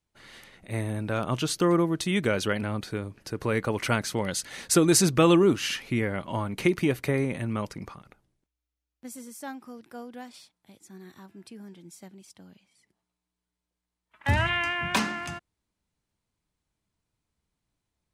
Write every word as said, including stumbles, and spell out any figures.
And uh, I'll just throw it over to you guys right now to, to play a couple tracks for us. So this is Belarus here on K P F K and Melting Pot. This is a song called Gold Rush. It's on our album two hundred seventy Stories.